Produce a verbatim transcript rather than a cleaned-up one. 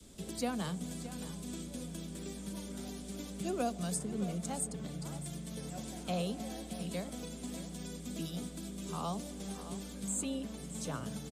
Jonah. Who wrote most of the New Testament? A. Peter. B. Paul. C. John.